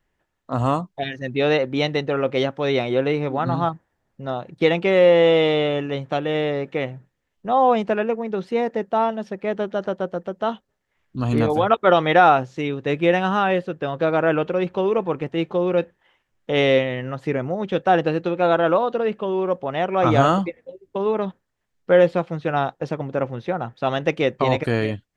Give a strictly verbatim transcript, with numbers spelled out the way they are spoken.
Ajá. En el sentido de bien dentro de lo que ellas podían. Y yo le dije, bueno, Ujú. ajá, no, ¿quieren que le instale qué? No, instalarle Windows siete tal, no sé qué, ta, ta, ta, ta, ta, ta, ta. Y digo, Imagínate. bueno, pero mira, si ustedes quieren, ajá, eso, tengo que agarrar el otro disco duro porque este disco duro eh, no sirve mucho, tal. Entonces tuve que agarrar el otro disco duro, ponerlo ahí, ahora sí Ajá. tiene el disco duro, pero esa funciona, esa computadora funciona, solamente que tiene que Ok.